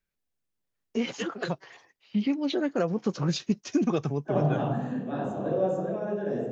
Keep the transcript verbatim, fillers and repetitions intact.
え、そっか。ひげもじゃだからもっと年いってんのかと思ってました。